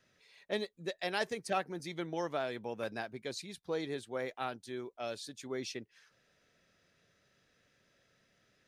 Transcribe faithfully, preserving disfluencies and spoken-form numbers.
And and I think Tauchman's even more valuable than that because he's played his way onto a situation